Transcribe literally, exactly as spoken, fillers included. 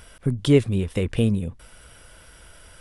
Forgive me if they pain you.